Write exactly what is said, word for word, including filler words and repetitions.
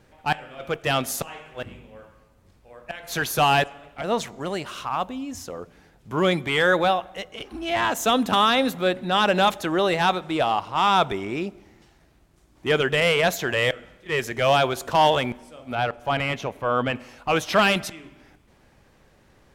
I don't know, I put down cycling or or exercise. Are those really hobbies? Or brewing beer? Well, it, it, yeah, sometimes, but not enough to really have it be a hobby. The other day, yesterday, or two days ago, I was calling some that financial firm, and I was trying to